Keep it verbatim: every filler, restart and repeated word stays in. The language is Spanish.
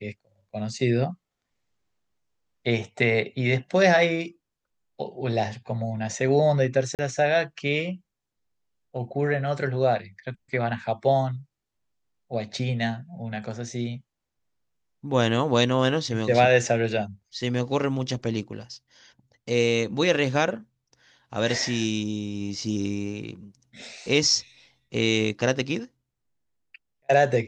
que es conocido. Este, y después hay o, o la- como una segunda y tercera saga que ocurre en otros lugares. Creo que van a Japón o a China o una cosa así, Bueno, bueno, bueno, se y me, se va se, desarrollando. se me ocurren muchas películas. Eh, voy a arriesgar a ver si, si es eh, Karate Kid. Karate